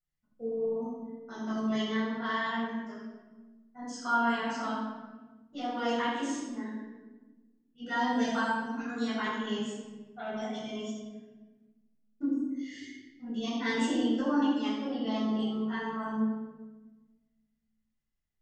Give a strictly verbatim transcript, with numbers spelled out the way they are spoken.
Aku gampang mulai ngangkat gitu. Terus kalau yang soal ya mulai pakisnya, dibilang mulai vakum, mm, ya pakis kalau bahasa Indonesia. Kemudian, nah di sini tuh uniknya tuh dibandingkan tahun